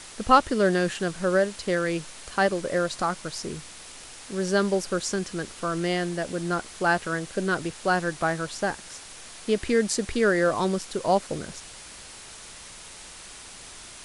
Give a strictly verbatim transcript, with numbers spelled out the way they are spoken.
The popular notion of hereditary titled aristocracy resembles her sentiment for a man that would not flatter and could not be flattered by her sex. He appeared superior almost to awfulness.